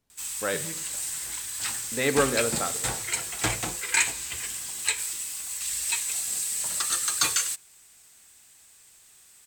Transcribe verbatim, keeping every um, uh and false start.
right? Neighbor on the other side.